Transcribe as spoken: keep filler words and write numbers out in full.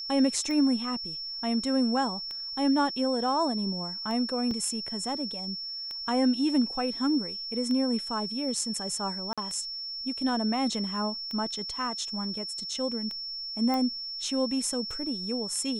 I am extremely happy. I am doing well. I am not ill at all anymore. I am going to see Cosette again. I am even quite hungry. It is nearly five years since I saw her last. You cannot imagine how much attached one gets to children. And then she will be so pretty, you will see.